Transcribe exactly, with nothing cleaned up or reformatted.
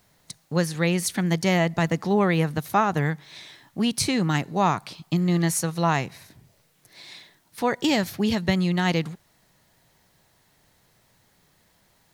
was raised from the dead by the glory of the Father, we too might walk in newness of life. For if we have been united